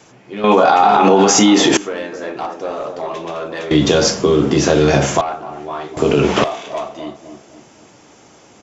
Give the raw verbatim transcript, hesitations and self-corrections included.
You know, I- I'm overseas with friends, and after a tournament, then we just go decide to have fun, unwind, go to the club, party.